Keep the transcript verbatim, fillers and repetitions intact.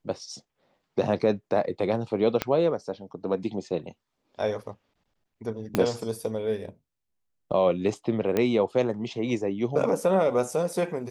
بس ده احنا كده اتجهنا في الرياضة شوية، بس عشان كنت بديك مثال يعني. ايوه فاهم. انت بتتكلم في بس الاستمرارية. اه الاستمرارية، وفعلا مش هيجي لا زيهم. بس انا بس انا سيبك من